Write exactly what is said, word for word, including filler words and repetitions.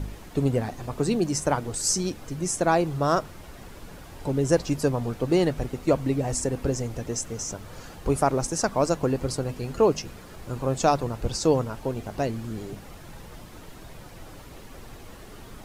Tu mi dirai, eh, ma così mi distrago. Sì, ti distrai, ma come esercizio va molto bene perché ti obbliga a essere presente a te stessa. Puoi fare la stessa cosa con le persone che incroci. Ho incrociato una persona con i capelli